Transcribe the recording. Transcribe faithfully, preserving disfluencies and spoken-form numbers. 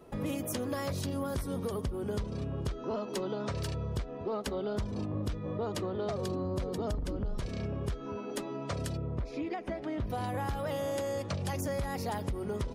Me tonight, she wants to go colo, go colo, go colo, go colo, go colo. She done take me far away, like say I shall colo.